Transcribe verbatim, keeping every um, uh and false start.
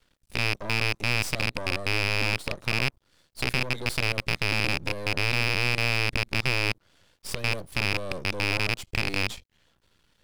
in, on in the sidebar on young homes dot com. So if you want to go sign up, you can do it there. And people who sign up from the, the launch page